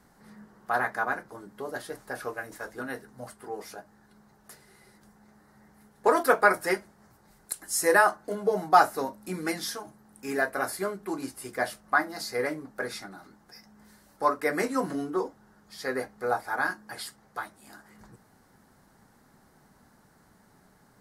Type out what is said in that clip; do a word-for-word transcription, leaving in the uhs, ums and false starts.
para acabar con todas estas organizaciones monstruosas. Por otra parte, será un bombazo inmenso y la atracción turística a España será impresionante, porque medio mundo se desplazará a España.